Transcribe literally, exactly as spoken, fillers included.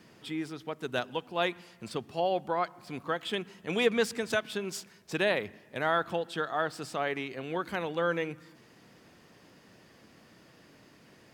Jesus, what did that look like? And so Paul brought some correction, and we have misconceptions today in our culture, our society, and we're kind of learning